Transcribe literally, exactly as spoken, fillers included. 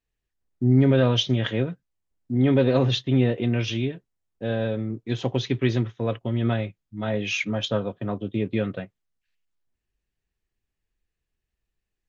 Nenhuma delas tinha rede, nenhuma delas tinha energia. Um, eu só consegui, por exemplo, falar com a minha mãe mais, mais tarde, ao final do dia de ontem.